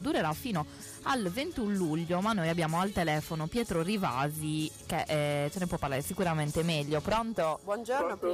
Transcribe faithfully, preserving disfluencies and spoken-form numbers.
durerà fino al ventuno luglio, ma noi abbiamo al telefono Pietro Rivasi che eh, ce ne può parlare sicuramente meglio. Pronto? Buongiorno. Pronto?